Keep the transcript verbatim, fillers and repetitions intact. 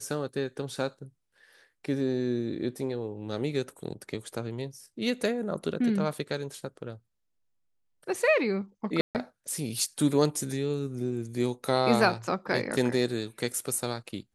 até tão chata que eu tinha uma amiga de, de que eu gostava imenso e até na altura até estava hum. a ficar interessado por ela. A sério? Ok. Yeah. Sim, isto tudo antes de eu, de, de eu cá Exato, okay, entender okay. o que é que se passava aqui.